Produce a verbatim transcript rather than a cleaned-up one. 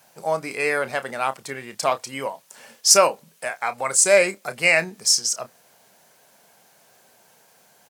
on the air and having an opportunity to talk to you all. So I want to say, again, this is a